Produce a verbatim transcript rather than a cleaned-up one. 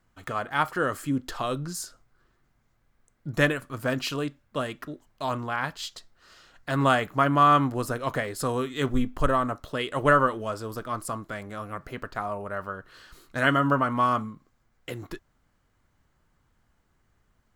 my God, after a few tugs, then it eventually like unlatched. And like my mom was like, okay, so if we put it on a plate or whatever it was, it was like on something, like on a paper towel or whatever. And I remember my mom and